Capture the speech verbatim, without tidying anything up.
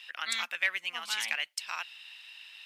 on mm. top of everything oh else. My. She's got a top